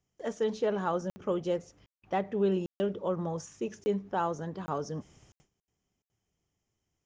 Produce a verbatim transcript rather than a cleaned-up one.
essential housing projects that will yield almost sixteen thousand housing.